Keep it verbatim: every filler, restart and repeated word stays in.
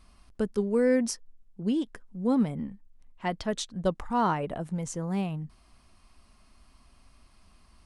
But the words "weak woman" had touched the pride of Miss Elaine.